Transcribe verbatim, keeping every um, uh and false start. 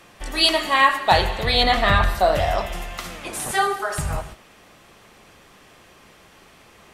Three and a half by three and a half photo. It's so versatile.